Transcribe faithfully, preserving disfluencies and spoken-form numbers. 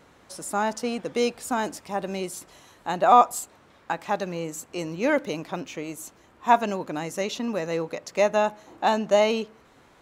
Society, the big science academies and arts academies in European countries have an organisation where they all get together and they